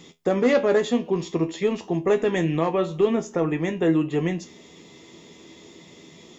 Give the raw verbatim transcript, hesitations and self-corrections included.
També apareixen construccions completament noves d'un establiment d'allotjaments